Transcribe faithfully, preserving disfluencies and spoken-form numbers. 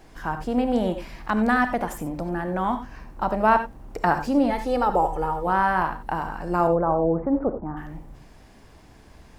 ค่ะพี่ไม่มีอำนาจไปตัดสินตรงนั้นเนาะเอาเป็นว่าพี่มีหน้าที่มาบอกเราว่าเราเราสิ้นสุดงาน